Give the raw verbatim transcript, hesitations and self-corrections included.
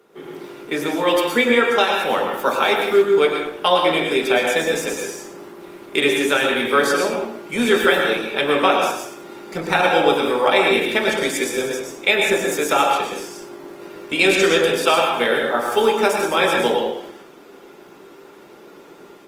is the world's premier platform for high-throughput oligonucleotide synthesis. It is designed to be versatile, user-friendly, and robust, compatible with a variety of chemistry systems and synthesis options. The instrument and software are fully customizable